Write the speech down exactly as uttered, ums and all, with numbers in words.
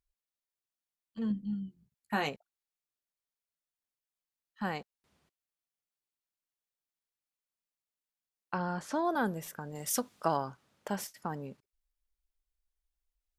うんうん。はい。はい。ああ、そうなんですかね。そっか。確かに。